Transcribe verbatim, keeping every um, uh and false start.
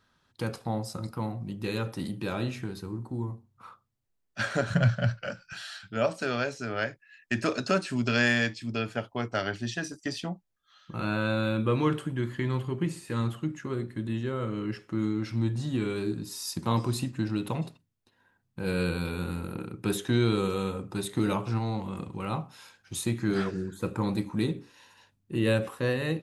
Quatre ans, cinq ans, mais que derrière, t'es hyper riche, euh, ça vaut le coup, hein. Alors, c'est vrai, c'est vrai. Et toi, toi, tu voudrais, tu voudrais faire quoi? T'as réfléchi à cette question? Euh, bah moi, le truc de créer une entreprise, c'est un truc, tu vois, que déjà, euh, je peux, je me dis, euh, c'est pas impossible que je le tente. Euh, parce que euh, parce que l'argent, euh, voilà, je sais que ça peut en découler. Et après.